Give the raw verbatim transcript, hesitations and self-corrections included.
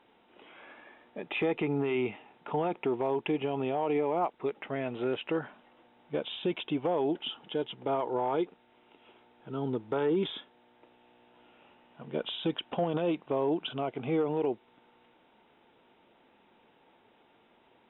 Checking the collector voltage on the audio output transistor. Got sixty volts, which that's about right. And on the base, I've got six point eight volts, and I can hear a little